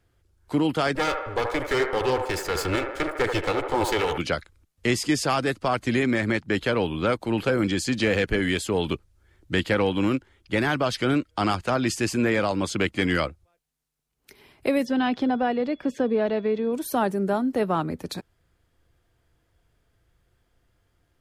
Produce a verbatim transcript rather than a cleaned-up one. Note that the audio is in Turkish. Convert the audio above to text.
Kurultayda Bakırköy Oda Orkestrası'nın kırk dakikalık konseri olacak. Eski Saadet Partili Mehmet Bekaroğlu da kurultay öncesi C H P üyesi oldu. Bekaroğlu'nun genel başkanın anahtar listesinde yer alması bekleniyor. Evet, dönerken haberlere kısa bir ara veriyoruz, ardından devam edeceğiz.